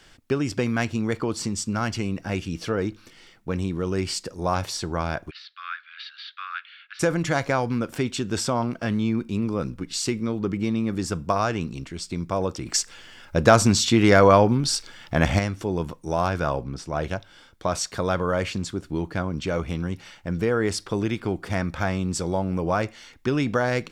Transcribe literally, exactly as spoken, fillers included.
Billy's been making records since nineteen eighty-three, when he released Life's a Riot with Spy versus Spy, a seven-track album that featured the song A New England, which signalled the beginning of his abiding interest in politics. A dozen studio albums and a handful of live albums later, plus collaborations with Wilco and Joe Henry and various political campaigns along the way, Billy Bragg